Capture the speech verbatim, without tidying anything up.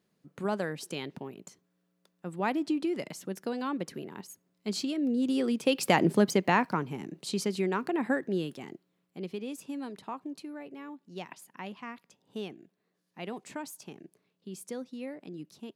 brother standpoint of why did you do this? What's going on between us? And she immediately takes that and flips it back on him. She says, you're not going to hurt me again. And if it is him I'm talking to right now, yes, I hacked him. I don't trust him. He's still here, and you can't